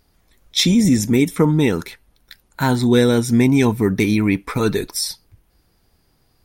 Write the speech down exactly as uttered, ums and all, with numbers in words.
Cheese is made from milk, as well as many other dairy products.